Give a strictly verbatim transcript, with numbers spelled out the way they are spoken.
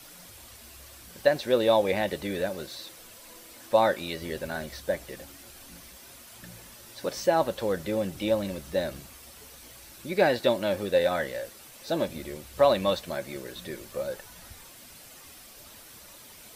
But that's really all we had to do. That was far easier than I expected. So what's Salvatore doing dealing with them? You guys don't know who they are yet. Some of you do. Probably most of my viewers do, but